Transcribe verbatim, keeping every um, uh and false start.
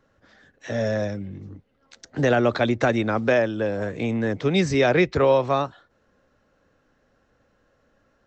eh, nella località di Nabel in Tunisia, ritrova